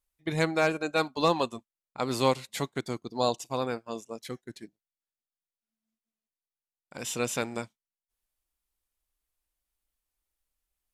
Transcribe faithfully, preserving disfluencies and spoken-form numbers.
Bir hem nerede neden bulamadın? Abi zor. Çok kötü okudum. Altı falan en fazla. Çok kötüydü. Yani sıra sende.